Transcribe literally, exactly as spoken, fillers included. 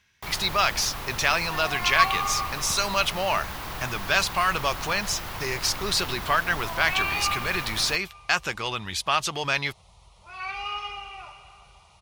sixty bucks, Italian leather jackets, and so much more. And the best part about Quince, they exclusively partner with factories committed to safe, ethical, and responsible manufacturing.